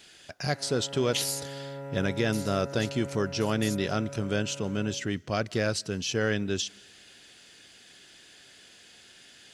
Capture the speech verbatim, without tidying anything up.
access to it. And again, uh, thank you for joining the Unconventional Ministry podcast and sharing this